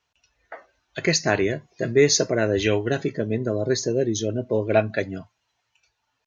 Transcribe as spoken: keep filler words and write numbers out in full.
Aquesta àrea també és separada geogràficament de la resta d'Arizona pel Gran Canyó.